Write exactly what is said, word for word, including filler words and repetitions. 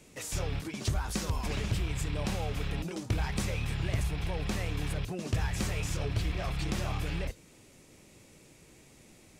S O B drop song for the kids in the hall with the new block tape. Blast from both angles, a boondock say. So get up, get up and let